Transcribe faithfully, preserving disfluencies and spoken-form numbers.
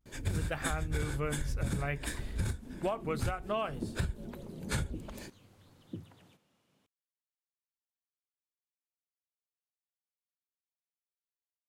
with the hand movements and like, what was that noise?